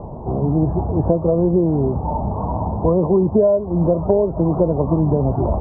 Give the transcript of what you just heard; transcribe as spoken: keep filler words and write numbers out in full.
Es a través de Poder Judicial, Interpol, se busca la captura internacional.